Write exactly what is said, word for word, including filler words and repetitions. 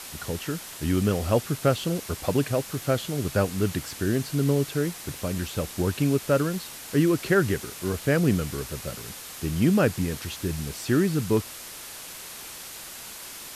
and culture? Are you a mental health professional or public health professional without lived experience in the military but find yourself working with veterans? Are you a caregiver or a family member of a veteran? Then you might be interested in a series of books